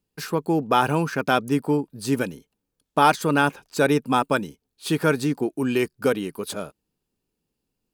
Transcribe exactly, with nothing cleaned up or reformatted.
विश्वको बाह्रौँ शताब्दीको जीवनी पार्श्वनाथ चरितमा पनि शिखरजीको उल्लेख गरिएको छ।